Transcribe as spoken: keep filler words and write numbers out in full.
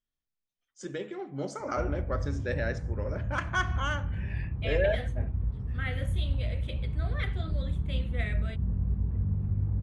Se bem que é um bom salário, né? quatrocentos e dez reais por hora. É, é mesmo. Mas assim, não é todo mundo que tem verba.